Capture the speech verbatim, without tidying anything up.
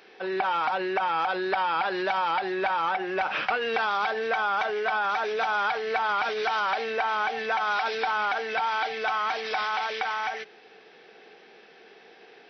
Allah, Allah, Allah, Allah, Allah, Allah, Allah, Allah, Allah, Allah, Allah, Allah, Allah, Allah, Allah, Allah, Allah, Allah.